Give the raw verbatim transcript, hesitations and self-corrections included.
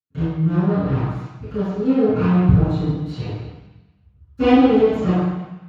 and never off because you are important too. thirty minutes of